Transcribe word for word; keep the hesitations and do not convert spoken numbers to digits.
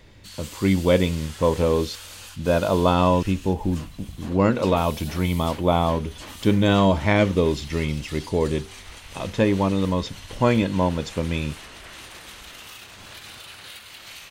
uh, pre-wedding photos that allow people who weren't allowed to dream out loud to now have those dreams recorded. I'll tell you one of the most poignant moments for me